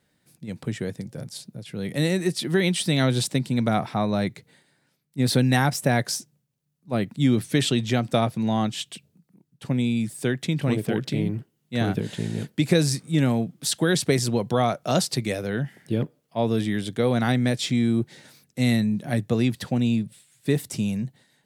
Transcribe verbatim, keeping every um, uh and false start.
you know, push you. I think that's that's really, and it, it's very interesting. I was just thinking about how, like, you know, so Knapstacks, like, you officially jumped off and launched twenty thirteen, twenty fourteen. Yeah. twenty thirteen, yep. Because, you know, Squarespace is what brought us together. Yep. All those years ago. And I met you in, I believe, twenty fifteen.